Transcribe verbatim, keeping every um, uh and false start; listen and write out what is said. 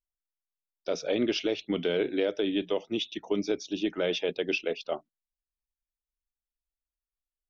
Das Ein-Geschlecht-Modell lehrte jedoch nicht die grundsätzliche Gleichheit der Geschlechter.